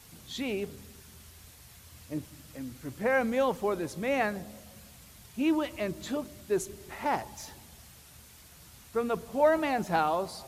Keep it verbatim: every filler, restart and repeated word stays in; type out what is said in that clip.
sheep and, and prepare a meal for this man, he went and took this pet from the poor man's house